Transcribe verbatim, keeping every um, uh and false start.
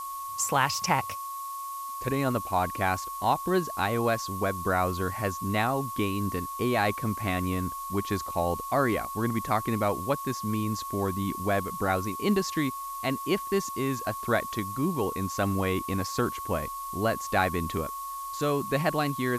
slash tech. Today on the podcast, Opera's iOS web browser has now gained an A I companion, which is called Aria. We're going to be talking about what this means for the web browsing industry and if this is a threat to Google in some way in a search play. Let's dive into it. So the headline here,